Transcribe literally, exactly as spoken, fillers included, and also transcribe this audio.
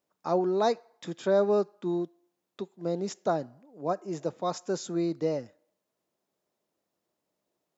I would like to travel to Turkmenistan what is the fastest way there